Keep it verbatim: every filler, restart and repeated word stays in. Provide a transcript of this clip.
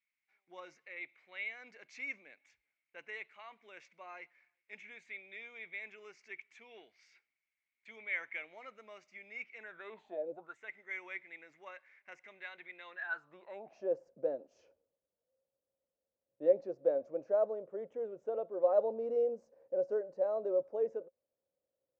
was a planned achievement that they accomplished by introducing new evangelistic tools to America. And one of the most unique innovations of the Second Great Awakening is what has come down to be known as the anxious bench. The anxious bench. When traveling preachers would set up revival meetings in a certain town, they would place at